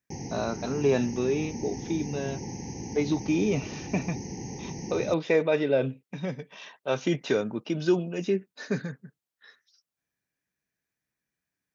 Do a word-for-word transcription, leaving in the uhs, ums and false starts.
Ờ, gắn liền với bộ phim, ơ, Tây Du Ký. Không biết ông xem bao nhiêu lần? Ờ, phim trưởng của Kim Dung nữa chứ.